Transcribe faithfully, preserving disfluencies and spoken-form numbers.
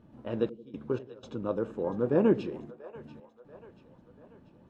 and that heat was just another form of energy.